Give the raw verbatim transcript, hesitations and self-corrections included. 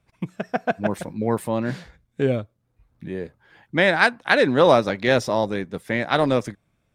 more fun, more funner. Yeah, yeah, man. I I didn't realize. I guess all the the fan. I don't know if the